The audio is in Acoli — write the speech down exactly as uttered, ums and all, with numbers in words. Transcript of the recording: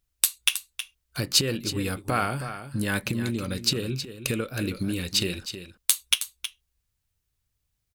acel i wi apar nya ki milion acel kelo alip mia acel.